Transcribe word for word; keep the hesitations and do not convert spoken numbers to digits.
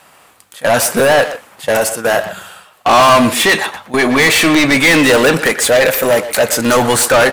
Shout out to that. Shout out to that. Um, shit. Where, where should we begin? The Olympics, right? I feel like that's a noble start.